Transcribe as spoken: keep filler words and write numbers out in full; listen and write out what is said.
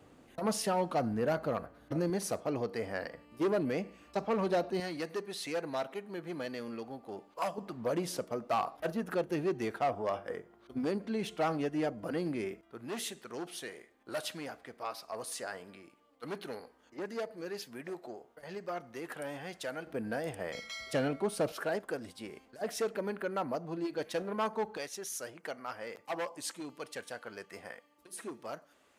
समस्याओं का निराकरण करने में सफल होते हैं, जीवन में सफल हो जाते हैं। यद्यपि शेयर मार्केट में भी मैंने उन लोगों को बहुत बड़ी सफलता अर्जित करते हुए देखा हुआ है। तो मेंटली स्ट्रांग यदि आप बनेंगे तो निश्चित रूप से लक्ष्मी आपके पास अवश्य आएंगी। तो मित्रों, यदि आप मेरे इस वीडियो को पहली बार देख रहे हैं, चैनल पे नए हैं, चैनल को सब्सक्राइब कर लीजिए, लाइक शेयर कमेंट करना मत भूलिएगा। चंद्रमा को कैसे सही करना है, अब इसके ऊपर चर्चा कर लेते हैं। इसके ऊपर